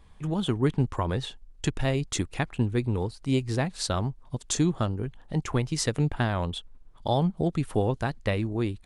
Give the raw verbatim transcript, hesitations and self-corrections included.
It was a written promise to pay to Captain Vignoles the exact sum of two hundred and twenty-seven pounds on or before that day week.